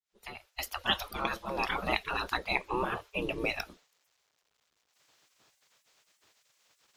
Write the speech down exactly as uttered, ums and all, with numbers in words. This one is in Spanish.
Este protocolo es vulnerable al ataque Man in the Middle.